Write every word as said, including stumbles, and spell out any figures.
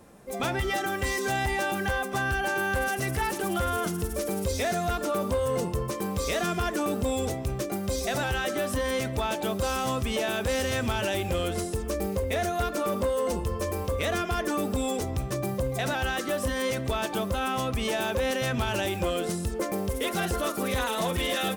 Mami nyaru nindwe ya unapara nikatunga. Ero wakogo, era madugu. Ebara jose ikwatoka obia bere malainos. Ero wakogo, era madugu. Ebara jose ikwatoka obia bere malainos. Ikastoku ya obia